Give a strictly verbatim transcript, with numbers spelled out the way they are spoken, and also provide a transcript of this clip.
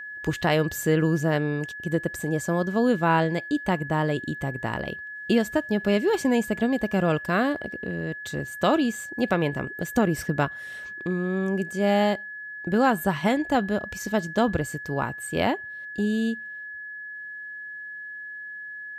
puszczają psy luzem, kiedy te psy nie są odwoływalne i tak dalej, i tak dalej. I ostatnio pojawiła się na Instagramie taka rolka, yy, czy stories, nie pamiętam, stories chyba, yy, gdzie była zachęta, by opisywać dobre sytuacje i